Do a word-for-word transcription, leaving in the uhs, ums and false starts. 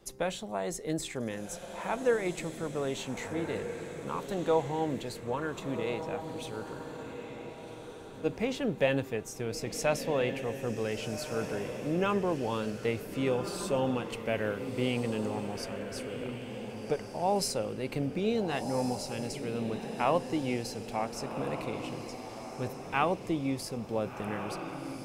Specialized instruments have their atrial fibrillation treated and often go home just one or two days after surgery. The patient benefits to a successful atrial fibrillation surgery. Number one, they feel so much better being in a normal sinus rhythm. But also, they can be in that normal sinus rhythm without the use of toxic medications, without the use of blood thinners,